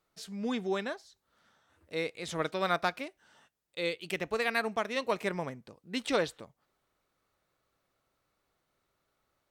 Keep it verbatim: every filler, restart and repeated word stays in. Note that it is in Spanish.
muy buenas, eh, sobre todo en ataque, eh, y que te puede ganar un partido en cualquier momento. Dicho esto,